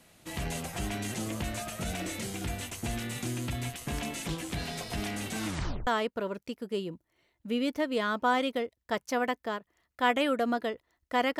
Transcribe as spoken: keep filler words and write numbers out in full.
ായി പ്രവർത്തിക്കുകയും വിവിധ വ്യാപാരികൾ, കച്ചവടക്കാർ, കടയുടമകൾ, കരക